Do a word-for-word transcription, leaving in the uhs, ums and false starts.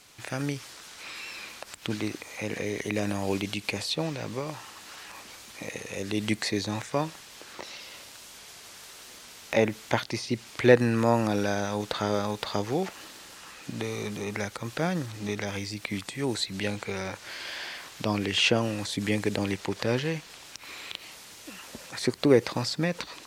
famille. Tous les, elle, elle, elle a un rôle d'éducation d'abord. Elle éduque ses enfants. Elle participe pleinement à la, aux, tra, aux travaux de, de, de la campagne, de la riziculture, aussi bien que dans les champs, aussi bien que dans les potagers. Surtout, elle transmettre